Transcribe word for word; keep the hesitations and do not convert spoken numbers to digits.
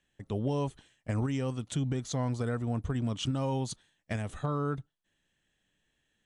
like The Wolf and Rio, the two big songs that everyone pretty much knows and have heard.